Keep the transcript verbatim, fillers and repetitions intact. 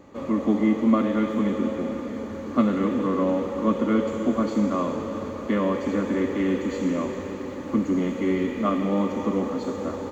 물고기 두 마리를 손에 들고 하늘을 우러러 그것들을 축복하신 다음 베어 제자들에게 주시며 군중에게 나누어 주도록 하셨다.